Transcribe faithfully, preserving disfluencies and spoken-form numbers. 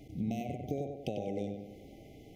Marco Polo.